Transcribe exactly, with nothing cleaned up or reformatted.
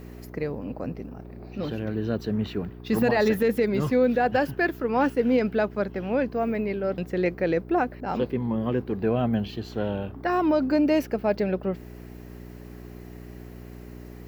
scriu în continuare. Nu să realizați emisiuni. Și frumoase. Să realizeze emisiuni, da, dar sper frumoase, mie îmi plac foarte mult, oamenilor înțeleg că le plac. Da. Să fim alături de oameni și să... Da, mă gândesc că facem lucruri